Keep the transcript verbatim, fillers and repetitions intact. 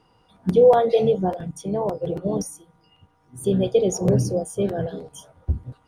Njye uwanjye ni Valentino wa buri munsi sintegereza umunsi wa Saint Valentin